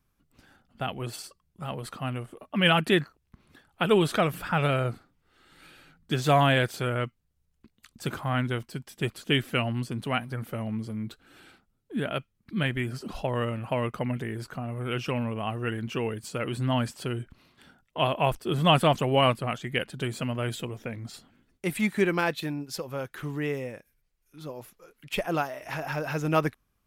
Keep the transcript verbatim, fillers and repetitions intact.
that was that was kind of. I mean, I did. I'd always kind of had a desire to to kind of to to, to do films and to act in films, and yeah, maybe horror and horror comedy is kind of a genre that I really enjoyed. So it was nice to uh, after it was nice after a while to actually get to do some of those sort of things. If you could imagine sort of a career, sort of like has another